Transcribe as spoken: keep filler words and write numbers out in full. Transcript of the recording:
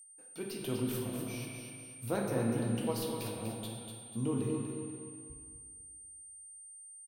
Petite Rue Franche, vingt et un mille trois cent quarante Nolay